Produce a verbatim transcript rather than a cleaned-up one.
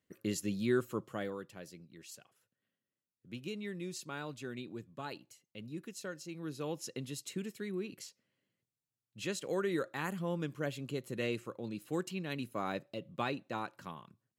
is the year for prioritizing yourself. Begin your new smile journey with Byte, and you could start seeing results in just two to three weeks. Just order your at-home impression kit today for only fourteen ninety-five dollars at byte dot com.